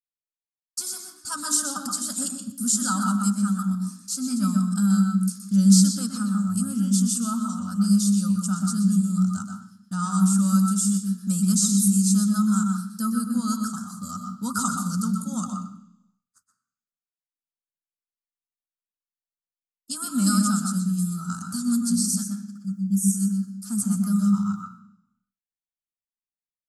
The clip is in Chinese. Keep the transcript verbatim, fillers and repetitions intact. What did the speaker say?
就是他们说，就是哎，不是老板背叛了我，是那种嗯、呃、人事背叛了我，因为人事说好了那个是有转正名额的，然后说就是每个实习生的话都会过个考核，我考核都过了，因为没有转正名额，他们只是想公司看起来更好啊。